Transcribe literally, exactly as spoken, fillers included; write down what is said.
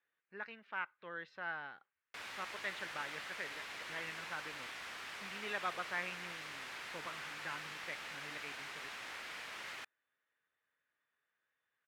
laking factor sa sa potential buyers kasi gaya ng sabi mo, hindi nila babasahin yung sobrang daming text na nilagay din sa report.